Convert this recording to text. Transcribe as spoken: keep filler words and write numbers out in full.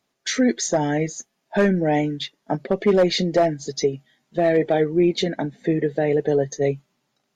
Troop size, home range, and population density vary by region and food availability.